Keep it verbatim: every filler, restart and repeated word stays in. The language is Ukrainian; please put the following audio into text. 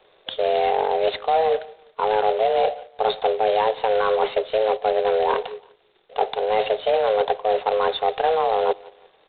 чи військові, але родини просто бояться нам офіційно повідомляти. Тобто неофіційно ми таку інформацію отримали,